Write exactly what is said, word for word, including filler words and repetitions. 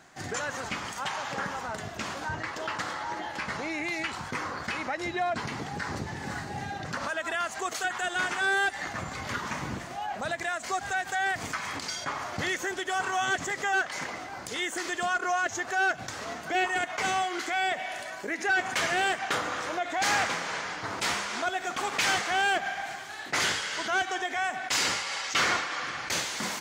Biraz atla sonra bak. Hi hi. Hi Banyi John. Malagras kota talanak. Malagras kota te. Hi Sindhu John Roashik. Hi Sindhu John Roashik. Bere town ke reject करे. उनके मलक कुत्ते के उठाए तो जगह